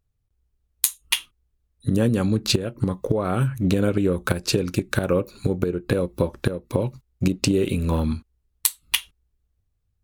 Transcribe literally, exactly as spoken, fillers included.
nyanya mucek makwar gin aryo kacel ki karot mubedo te opok te opok gitye i ngom.